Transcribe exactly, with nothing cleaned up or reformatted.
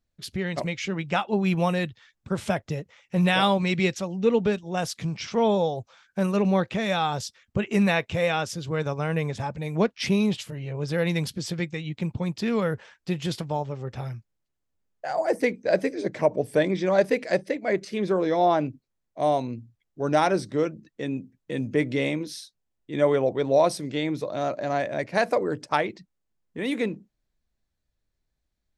experience, make sure we got what we wanted, perfect it. And now yeah. maybe it's a little bit less control and a little more chaos, but in that chaos is where the learning is happening. What changed for you? Was there anything specific that you can point to, or did it just evolve over time? No, I think, I think there's a couple things, you know, I think, I think my teams early on um, were not as good in, in big games. You know, we, we lost some games uh, and I, I kind of thought we were tight. You know, you can,